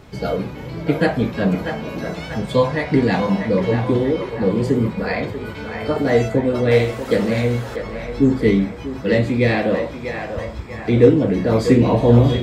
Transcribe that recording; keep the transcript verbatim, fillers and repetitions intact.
Sự tiếp khách nhiệt tình, một số khác đi làm đồ công chúa, đồ vệ sinh Nhật Bản, cosplay Fomewe, Trần Em, Gucci, Balenciaga đồ. Đi đứng mà được đâu siêu mẫu không á.